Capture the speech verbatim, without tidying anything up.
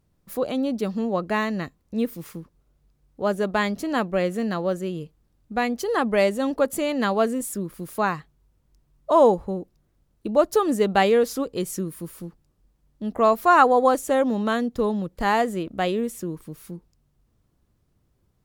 fo enyi gye ho wɔ Ghana nye fufu. Wɔdze bankye na borɔdze na wɔdze yɛ. Bankye na borɔdze nkotsee na wɔdze siw fufu a. Oho, ibotum dze bayer so esiw fufu. Nkrɔfo a wɔwɔ Sar mu mantɔw mu taa dze bayer siw fufu.